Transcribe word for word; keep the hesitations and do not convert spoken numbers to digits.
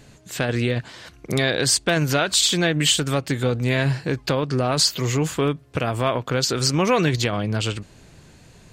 ferie spędzać. Najbliższe dwa tygodnie to dla stróżów prawa okres wzmożonych działań na rzecz